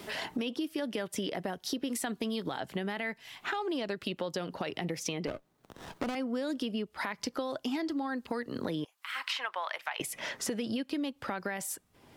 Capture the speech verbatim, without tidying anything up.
make you feel guilty about keeping something you love, no matter how many other people don't quite understand it. But I will give you practical and, more importantly, actionable advice so that you can make progress